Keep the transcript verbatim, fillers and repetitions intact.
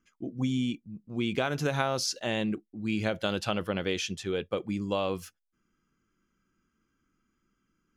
we we got into the house and we have done a ton of renovation to it, but we love